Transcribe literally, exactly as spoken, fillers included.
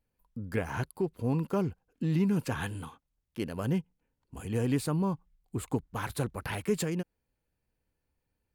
ग्राहकको phone call लिन चाहन्नँ किनभने मैले अहिलेसम्म उसको पार्सल पठाएकै छैन।